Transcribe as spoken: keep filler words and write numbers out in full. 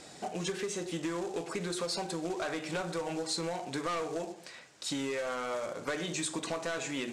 où je fais cette vidéo au prix de soixante euros avec une offre de remboursement de vingt euros qui est euh, valide jusqu'au trente et un juillet.